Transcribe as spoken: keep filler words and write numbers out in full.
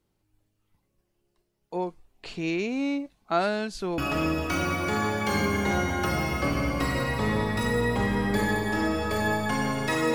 Okay, also.